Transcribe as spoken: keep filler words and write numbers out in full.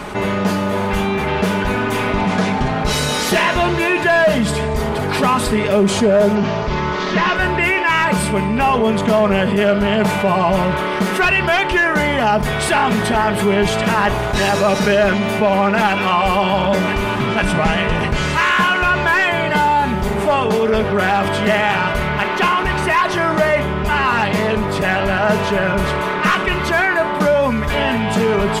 Seventy days to cross the ocean. Seventy nights when no one's gonna hear me fall. Freddie Mercury, I've sometimes wished I'd never been born at all. That's right, I'll remain unphotographed, yeah. I don't exaggerate my intelligence. I can turn a broom into a